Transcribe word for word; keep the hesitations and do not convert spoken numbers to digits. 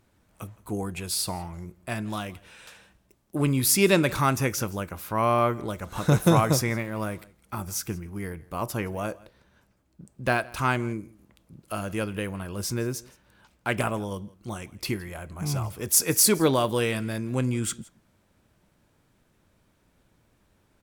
a gorgeous song. And like when you see it in the context of like a frog, like a puppet frog singing it, you're like, oh, this is gonna be weird. But I'll tell you what, that time uh, the other day when I listened to this, I got a little like teary eyed myself. Mm. It's it's super lovely. And then when you